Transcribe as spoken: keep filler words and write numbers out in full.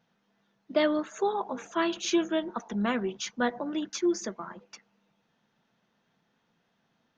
There were four or five children of the marriage, but only two survived.